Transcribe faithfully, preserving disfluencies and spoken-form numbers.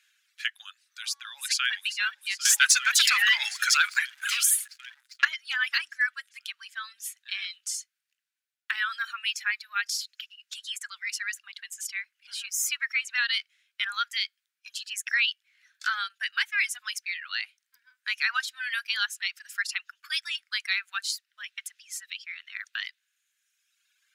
Pick one. There's, they're all exciting. Yeah, that's, a, that's a tough call, because I, I, I, yeah, like, I grew up with the Ghibli films, and I don't know how many times I watched Kiki's Delivery Service with my twin sister, because she was super crazy about it, and I loved it, and Gigi's great. Um, but my favorite is definitely Spirited Away. Mm-hmm. Like, I watched Mononoke last night for the first time completely. Like, I've watched, like, bits and pieces of it here and there, but